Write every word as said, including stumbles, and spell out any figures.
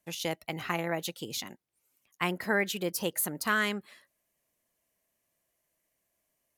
in higher education. I encourage you to take some time